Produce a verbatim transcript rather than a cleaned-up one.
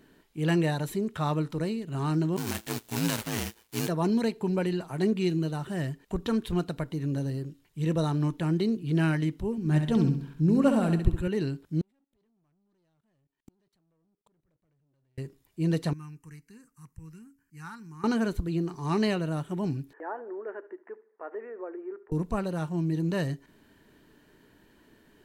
இலங்கை அரசின் காவல்துறை, இராணுவம் மற்றும் குண்டர்கள் இந்த வன்முறை கும்பலில் அடங்கியிருந்ததாக குற்றம் சுமத்தப்பட்டிருந்தது. இருபதாம் நூற்றாண்டின் இன அழிப்பு மற்றும் நூலக அழிப்புகளில் இந்த சம்பவம் குறித்து அப்போது யாழ் மாநகர சபையின் ஆணையாளராகவும் யாழ் நூலகத்திற்கு பதவி வழியில் பொறுப்பாளராகவும் இருந்த